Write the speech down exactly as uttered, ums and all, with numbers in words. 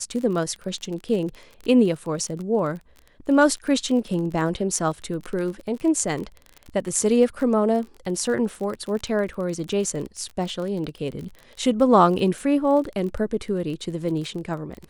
to the Most Christian King in the aforesaid war, the Most Christian King bound himself to approve and consent that the city of Cremona and certain forts or territories adjacent, specially indicated, should belong in freehold and perpetuity to the Venetian government.